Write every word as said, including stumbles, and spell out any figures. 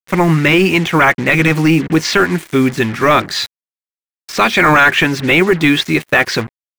modafinil may interact negatively with certain foods and drugs. Such interactions may reduce the effects of